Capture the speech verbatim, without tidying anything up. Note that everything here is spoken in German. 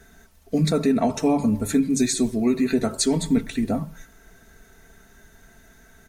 Unter den Autoren befinden sich sowohl die Redaktionsmitglieder